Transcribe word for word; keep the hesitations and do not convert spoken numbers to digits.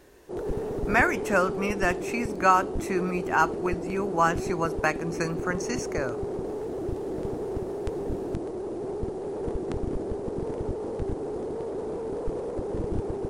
Mary told me that she's got to meet up with you while she was back in San Francisco.